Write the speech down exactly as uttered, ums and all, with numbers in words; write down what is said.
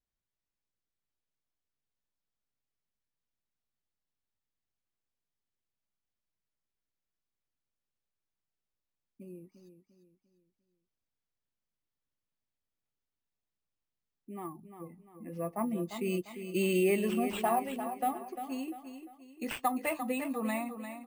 Isso. Não, não, exatamente. E, e eles não sabem o tanto que estão perdendo, né?